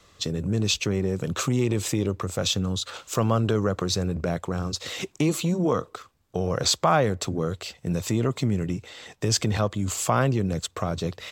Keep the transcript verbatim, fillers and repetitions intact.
and administrative and creative theater professionals from underrepresented backgrounds. If you work or aspire to work in the theater community, this can help you find your next project